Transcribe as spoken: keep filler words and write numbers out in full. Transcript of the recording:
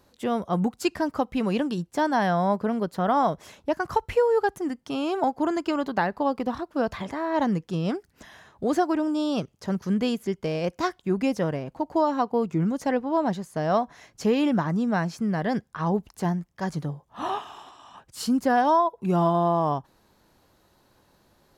좀 어, 묵직한 커피 뭐 이런 게 있잖아요. 그런 것처럼 약간 커피 우유 같은 느낌? 어, 그런 느낌으로 또 날 것 같기도 하고요. 달달한 느낌. 오사구육 님, 전 군대에 있을 때 딱 요 계절에 코코아하고 율무차를 뽑아 마셨어요. 제일 많이 마신 날은 아홉 잔까지도. 진짜요? 이야.